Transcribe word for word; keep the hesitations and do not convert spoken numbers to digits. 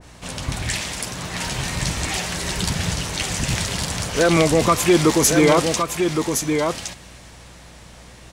Vraiment, bon quantité de l'eau considérable. Bon quantité de l'eau considérable.